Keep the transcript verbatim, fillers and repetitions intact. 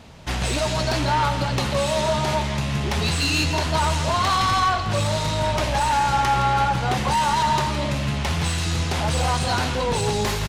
Ayoko na lang ganito, umiikot ang kwarto, wala na bang atrasan ko?